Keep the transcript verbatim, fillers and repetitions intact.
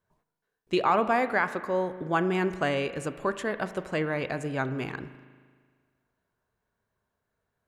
The autobiographical one-man play is a portrait of the playwright as a young man.